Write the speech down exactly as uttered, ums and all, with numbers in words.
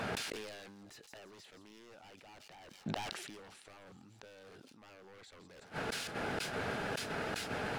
And at least for me, I got that, that feel from the Myra Moore song bit.